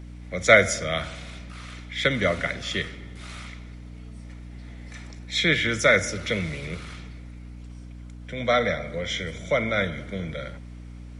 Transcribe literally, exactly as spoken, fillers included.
我在此啊深表感谢。事实再次证明，中巴两国是患难与共的